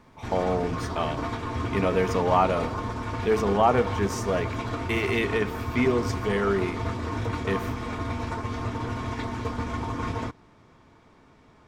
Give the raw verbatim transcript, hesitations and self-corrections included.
homes, um, you know, there's a lot of there's a lot of just, like it it it feels very if